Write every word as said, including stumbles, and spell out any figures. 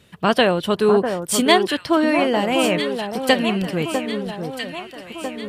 맞아요. 저도 맞아요. 지난주 토요일 날에 국장님 교회.